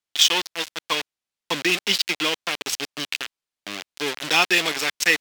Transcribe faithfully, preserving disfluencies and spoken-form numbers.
Shows ausverkauft, von denen ich geglaubt habe, es wird nie klappen. So, und da hat er immer gesagt, safe,